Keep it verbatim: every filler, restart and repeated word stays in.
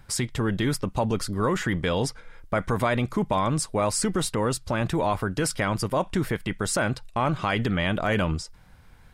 seek to reduce the public's grocery bills by providing coupons, while superstores plan to offer discounts of up to fifty percent on high-demand items.